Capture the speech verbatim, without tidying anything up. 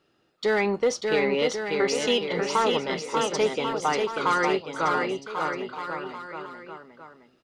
During this period, her seat in Parliament was taken by Kari Garman.